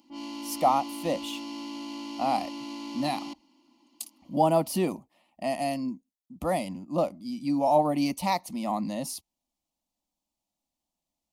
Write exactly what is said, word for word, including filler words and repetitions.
Scott Fish. All right, now one oh two, and, and Brain, look, you, you already attacked me on this.